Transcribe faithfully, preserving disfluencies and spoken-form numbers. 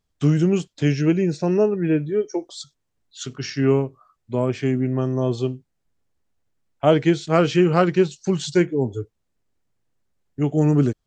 duyduğumuz tecrübeli insanlar bile diyor çok sık, sıkışıyor. Daha şey bilmen lazım. Herkes her şey herkes full stack olacak. Yok onu bile.